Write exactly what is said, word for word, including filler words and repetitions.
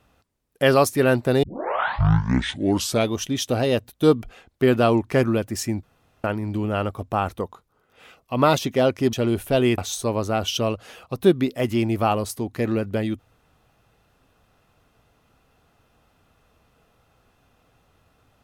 Ez azt jelenteni, hogy országos lista helyett több, például kerületi szinten indulnának a pártok. A másik elképzelő felé szavazással a többi egyéni választókerületben jut.